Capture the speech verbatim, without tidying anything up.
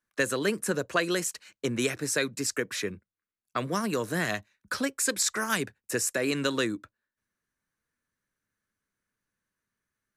There's a link to the playlist in the episode description. And while you're there, click subscribe to stay in the loop.